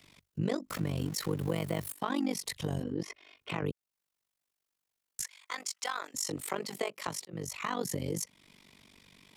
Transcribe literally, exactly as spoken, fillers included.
Milkmaids would wear their finest clothes, carry and dance in front of their customers' houses